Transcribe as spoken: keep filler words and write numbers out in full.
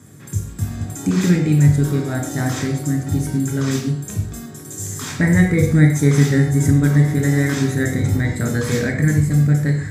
T twenty मैचों के बाद चार टेस्ट मैच की श्रृंखला होगी। पहला टेस्ट मैच छह से दस दिसंबर तक खेला जाएगा, दूसरा टेस्ट मैच चौदह से अठारह दिसंबर तक